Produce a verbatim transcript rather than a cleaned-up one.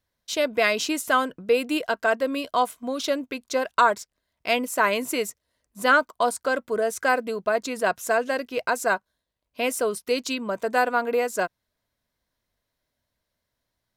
शे ब्यांयशीं सावन Bedi Akademi of motion picture arts and sciences जांक Oscar पुरस्कार दिवपाची जापसालदारकी आसा हे संस्थेची मतदार वांगडी आसा.